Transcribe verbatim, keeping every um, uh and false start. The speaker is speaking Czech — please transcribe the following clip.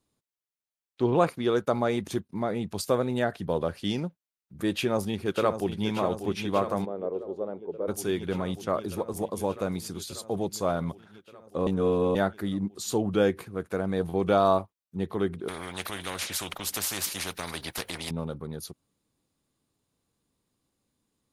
V tuhle chvíli tam mají, při, mají postavený nějaký baldachín, většina z nich je teda pod ním a odpočívá tam na rozvozeném koberci, kde mají třeba i zl, zl, zlaté mísy prostě s ovocem, nějaký soudek, ve kterém je voda, několik, několik dalších soudků. Jste si jistí, že tam vidíte i víno nebo něco?